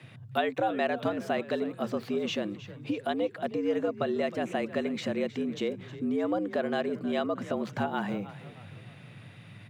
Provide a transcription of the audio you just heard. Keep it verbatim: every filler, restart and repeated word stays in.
Ultra marathon cycling association ही अनेक अतिदीर्घ पल्ल्याच्या cycling शर्यतींचे नियमन करणारी नियामक संस्था आहे.